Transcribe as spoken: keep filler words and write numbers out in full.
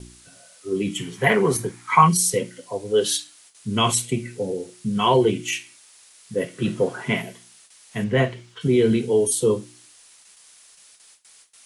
uh, religions. That was the concept of this Gnostic or knowledge that people had. And that clearly also